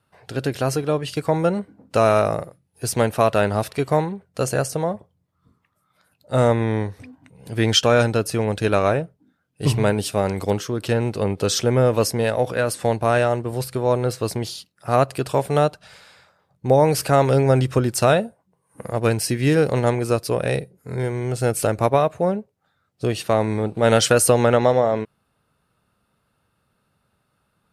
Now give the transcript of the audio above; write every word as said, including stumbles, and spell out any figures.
dritte Klasse, glaube ich, gekommen bin. Da ist mein Vater in Haft gekommen, das erste Mal. Ähm, wegen Steuerhinterziehung und Hehlerei. Ich mhm. meine, ich war ein Grundschulkind und das Schlimme, was mir auch erst vor ein paar Jahren bewusst geworden ist, was mich hart getroffen hat, morgens kam irgendwann die Polizei, aber in Zivil, und haben gesagt so, ey, wir müssen jetzt deinen Papa abholen. So, ich war mit meiner Schwester und meiner Mama am